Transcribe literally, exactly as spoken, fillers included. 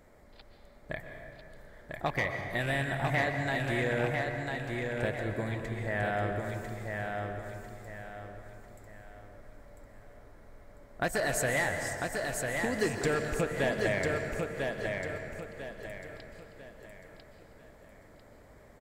There. There. Okay, and then I had an idea. I had an idea that we're going to have. Going to have. That's an S A S. That's an S A S. Who the derp put that there? Who the derp put that there?